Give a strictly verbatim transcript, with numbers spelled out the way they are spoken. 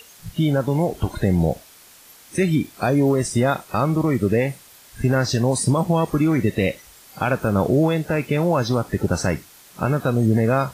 T などの特典も。ぜひ iOS や Android でフィナンシェのスマホアプリを入れて新たな応援体験を味わってください。あなたの夢が